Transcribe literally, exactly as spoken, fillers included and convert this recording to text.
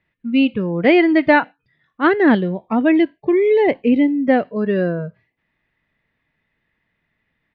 வீட்டோட இருந்துட்டா. ஆனாலும் அவளுக்குள்ள இருந்த ஒரு